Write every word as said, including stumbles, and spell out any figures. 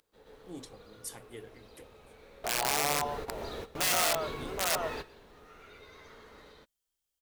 不同产业的运用。哦，那那